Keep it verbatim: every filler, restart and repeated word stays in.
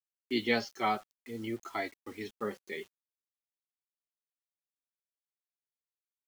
He just got a new kite for his birthday.